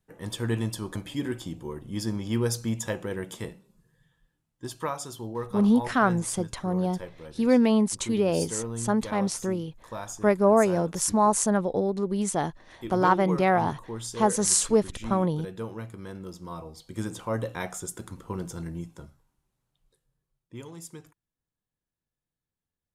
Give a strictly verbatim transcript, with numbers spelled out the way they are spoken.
and turn it into a computer keyboard using the U S B typewriter kit. This process will work on When he comes, said Tonya, he remains two days, Sterling, sometimes Galaxy, three. Classic, Gregorio, the small son of old Luisa, the lavandera, has a swift G, pony. But I don't recommend those models because it's hard to access the components underneath them. The only Smith